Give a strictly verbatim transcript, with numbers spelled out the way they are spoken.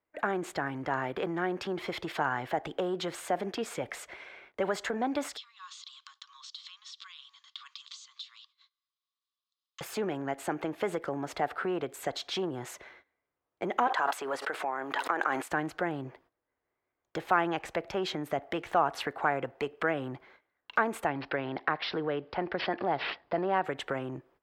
Einstein died in nineteen fifty-five at the age of seventy-six. There was tremendous curiosity about the most famous brain in the twentieth century. Assuming that something physical must have created such genius, an autopsy was performed on Einstein's brain. Defying expectations that big thoughts required a big brain, Einstein's brain actually weighed ten percent less than the average brain.